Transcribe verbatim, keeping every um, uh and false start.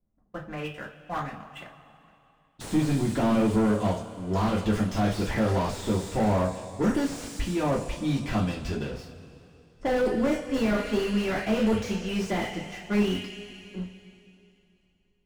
with major hormonal shifts. Susan, we've gone over a lot of different types of hair loss so far. Where does P R P come into this? So with P R P, we are able to use that to treat